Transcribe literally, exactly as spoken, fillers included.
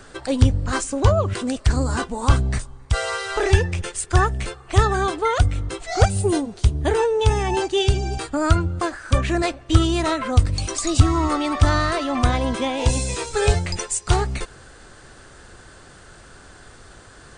Непослушный колобок. Прыг, скок, колобок, вкусненький, румяненький. Он похож на пирожок с изюминкою маленькой. Прыг, скок,